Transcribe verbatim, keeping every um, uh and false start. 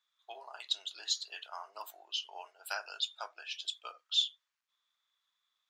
All items listed are novels or novellas published as books.